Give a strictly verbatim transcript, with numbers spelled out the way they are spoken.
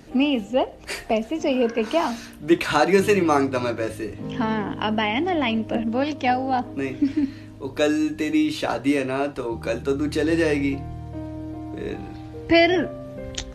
नहीं इज्जत, पैसे चाहिए थे क्या? भिखारियों से नहीं मांगता मैं पैसे। हाँ अब आया ना लाइन पर, बोल क्या हुआ? नहीं वो कल तेरी शादी है ना, तो कल तो तू चले जाएगी। फिर फिर